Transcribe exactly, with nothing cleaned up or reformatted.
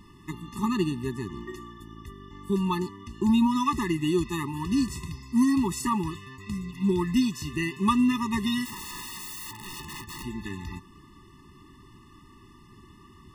かなり激アツやで。ほんまに。海物語で言うたらもうリーチ、上も下も、もうリーチで、真ん中だけ、みたいな。